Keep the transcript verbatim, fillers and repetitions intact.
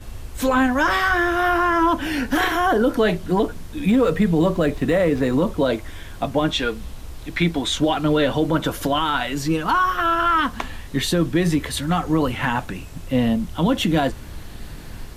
flying around. Ah, it looked like, look, you know what people look like today? They look like a bunch of people swatting away a whole bunch of flies. You know, ah, you're so busy because they're not really happy. And I want you guys